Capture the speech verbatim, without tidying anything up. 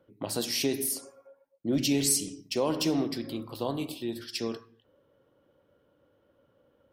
Массачусетс, Нью-Жерси, Жоржиа мужуудын колони төлөөлөгчөөр